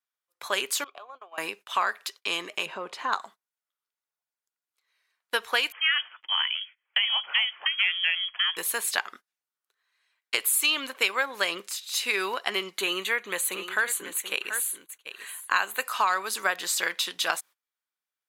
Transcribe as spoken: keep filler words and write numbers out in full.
plates from Illinois parked in a hotel. The plates the system. It seemed that they were linked to an endangered missing, endangered persons, missing case, persons case, as the car was registered to just